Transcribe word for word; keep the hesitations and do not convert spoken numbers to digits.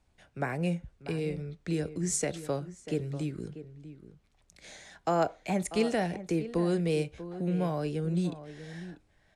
mange øh, bliver udsat for gennem livet. Og han skildrer det både med humor og ironi.